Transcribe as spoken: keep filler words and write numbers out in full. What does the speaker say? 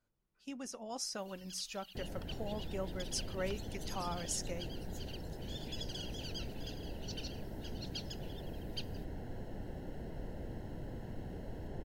He was also an instructor for Paul Gilbert's Great Guitar Escape.